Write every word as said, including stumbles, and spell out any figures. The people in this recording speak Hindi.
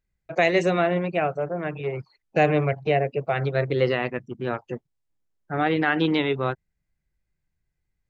पहले जमाने में क्या होता था ना कि सर में मटकियां रख के पानी भर के ले जाया करती थी औरतें। हमारी नानी ने भी बहुत